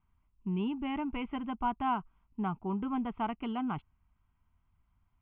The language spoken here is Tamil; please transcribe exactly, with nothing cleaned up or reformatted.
நீ பேரம் பேசுறத பார்த்தா நான் கொண்டு வந்த சரக்கெல்லாம் நஷ்ட